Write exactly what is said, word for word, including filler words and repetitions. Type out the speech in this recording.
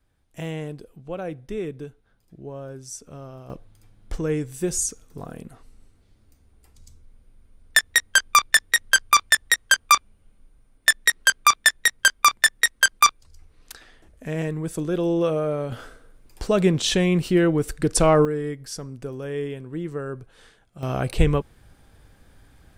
And what I did was uh, play this line. And with a little uh, plug-in chain here with guitar rig, some delay and reverb, uh, I came up